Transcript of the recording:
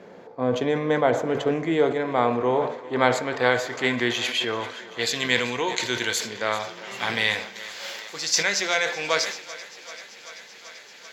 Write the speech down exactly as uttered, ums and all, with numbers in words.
어, 주님의 말씀을 존귀히 여기는 마음으로 이 말씀을 대할 수 있게 인도해 주십시오. 예수님의 이름으로 기도드렸습니다. 아멘. 혹시 지난 시간에 공부하신